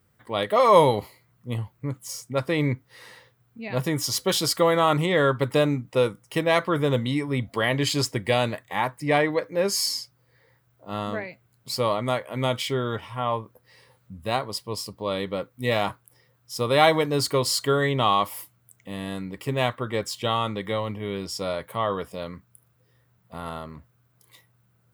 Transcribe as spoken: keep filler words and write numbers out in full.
like, oh, you know, it's nothing, yeah. nothing suspicious going on here. But then the kidnapper then immediately brandishes the gun at the eyewitness. Um, right. So I'm not, I'm not sure how that was supposed to play, but yeah. So the eyewitness goes scurrying off, and the kidnapper gets John to go into his uh, car with him. Um,